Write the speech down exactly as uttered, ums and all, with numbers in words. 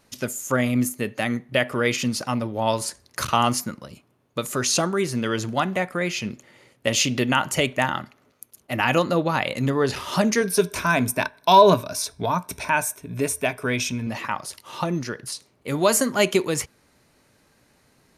the frames, the de- decorations on the walls constantly. But for some reason, there was one decoration that she did not take down. And I don't know why. And there was hundreds of times that all of us walked past this decoration in the house. Hundreds. It wasn't like it was